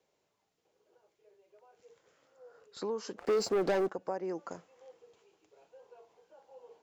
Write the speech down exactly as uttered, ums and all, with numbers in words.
слушать песню данька парилка